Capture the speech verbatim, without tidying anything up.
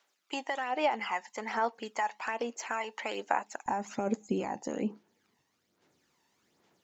Bydd yr arian hefyd yn helpu darparu tai preifat a fforddiadwy.